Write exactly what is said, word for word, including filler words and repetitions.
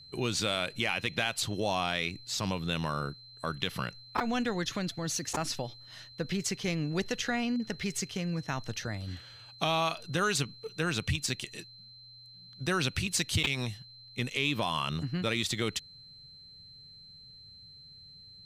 It was, uh, yeah, I think that's why some of them are, are different. I wonder which one's more successful, the Pizza King with the train, the Pizza King without the train. Uh, there is a there is a pizza there is a Pizza King in Avon mm-hmm. that I used to go to.